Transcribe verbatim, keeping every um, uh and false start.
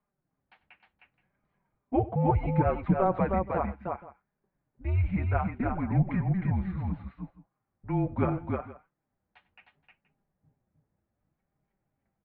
Oke oyi ga-atụ n'abalị taa n'ihi na e nwere oke mmiri ozuzo n'oge a.